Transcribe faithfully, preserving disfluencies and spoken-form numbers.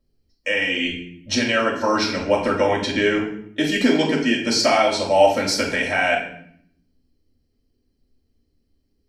a generic version of what they're going to do. If you can look at the, the styles of offense that they had